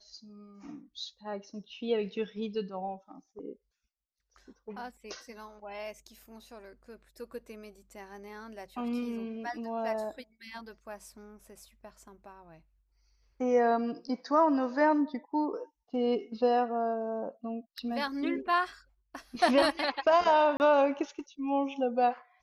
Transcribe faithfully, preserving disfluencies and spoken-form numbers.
qui sont, je sais pas, qui sont cuits avec du riz dedans. Enfin, c'est c'est trop bon. Ah, c'est excellent. Ouais, ce qu'ils font sur le co- plutôt côté méditerranéen de la Turquie, ils ont pas Hum, mal de plats de ouais. fruits de mer, de poissons, c'est super sympa, ouais. Et, euh, et toi, en Auvergne, du coup, t'es vers, euh, donc tu m'as Vers nulle dit, part. vers nulle part. euh, Qu'est-ce que tu manges là-bas?